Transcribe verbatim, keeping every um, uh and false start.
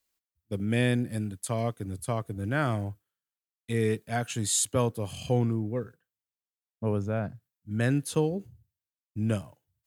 the men and the talk and the talk and the now, it actually spelt a whole new word. What was that? Mental no.